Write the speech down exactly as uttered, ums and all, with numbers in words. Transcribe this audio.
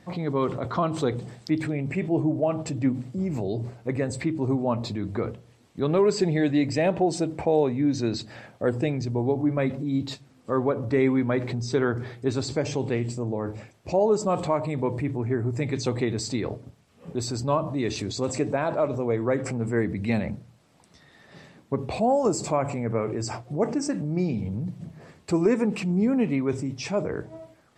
talking about a conflict between people who want to do evil against people who want to do good. You'll notice in here the examples that Paul uses are things about what we might eat or what day we might consider is a special day to the Lord. Paul is not talking about people here who think it's okay to steal. This is not the issue. So let's get that out of the way right from the very beginning. What Paul is talking about is what does it mean to live in community with each other